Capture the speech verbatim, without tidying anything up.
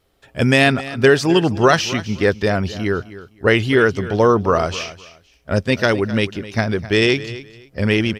And then there's a little brush you can get down here, right here at the blur brush. And I think I would make it kind of big and maybe